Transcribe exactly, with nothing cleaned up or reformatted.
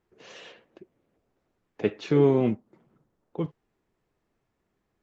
대충